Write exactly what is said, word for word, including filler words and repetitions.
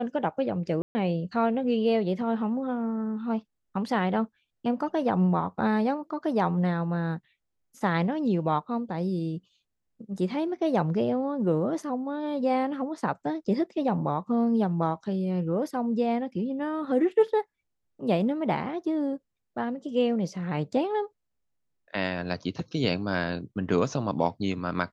có đọc cái dòng chữ này thôi, nó ghi gheo vậy thôi, không uh, thôi không xài đâu. Em có cái dòng bọt à, giống có cái dòng nào mà xài nó nhiều bọt không? Tại vì chị thấy mấy cái dòng gel á, rửa xong á, da nó không có sạch á, chị thích cái dòng bọt hơn. Dòng bọt thì rửa xong da nó kiểu như nó hơi rít rít á, vậy nó mới đã chứ ba mấy cái gel này xài chán lắm. À là chị thích cái dạng mà mình rửa xong mà bọt nhiều mà mặt